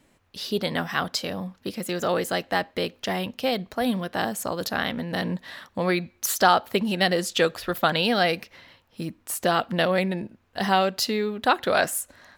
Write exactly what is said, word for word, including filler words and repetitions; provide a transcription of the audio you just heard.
he didn't know how to, because he was always like that big giant kid playing with us all the time. And then when we stopped thinking that his jokes were funny, like he stopped knowing how to talk to us.